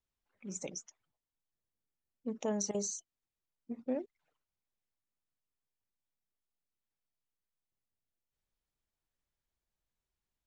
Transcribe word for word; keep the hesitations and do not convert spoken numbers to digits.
Listo, listo. Entonces, ujú,